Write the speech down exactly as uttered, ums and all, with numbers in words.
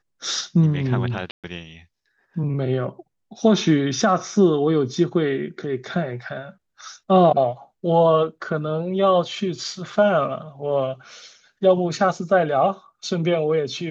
你没看过他嗯的这部电影？嗯，没有，或许下次我有机会可以看一看。哦，我可能要去吃饭了，我要不下次再聊，顺便我也去